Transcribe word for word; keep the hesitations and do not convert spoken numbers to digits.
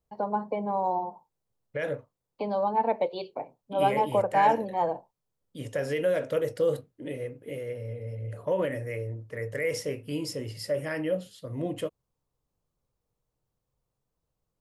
tomas que no, claro. que no van a repetir, pues, no y, van a cortar ni nada. Y está lleno de actores todos eh, eh, jóvenes, de entre trece, quince, dieciséis años, son muchos.